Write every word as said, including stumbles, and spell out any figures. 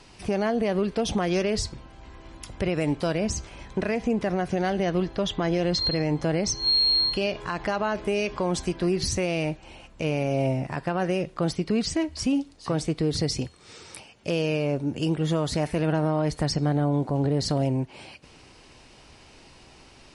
Nacional de Adultos Mayores Preventores, Red Internacional de Adultos Mayores Preventores, que acaba de constituirse, eh, acaba de constituirse, sí, sí. constituirse, sí. Eh, incluso se ha celebrado esta semana un congreso en